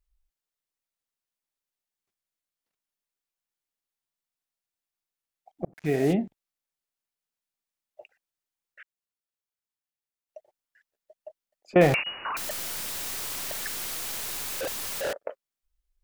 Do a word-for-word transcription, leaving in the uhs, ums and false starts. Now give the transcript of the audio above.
Ok. Sì.